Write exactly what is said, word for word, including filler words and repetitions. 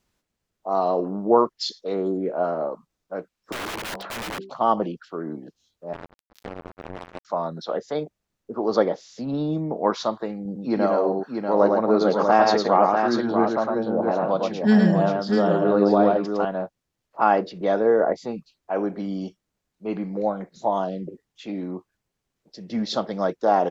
uh, worked a, uh, a alternative comedy cruise and fun. So I think if it was like a theme or something, you know, you know, or like, like one of those like classic rock cruises or something that had a bunch of bands that I really liked kind of tied together, I think I would be maybe more inclined to to do something like that